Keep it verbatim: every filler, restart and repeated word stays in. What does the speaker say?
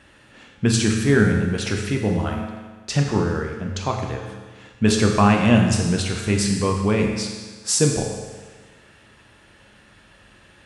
Mister Fearing and Mister Feeblemind, temporary and talkative. Mister By-Ends and Mister Facing Both Ways, simple.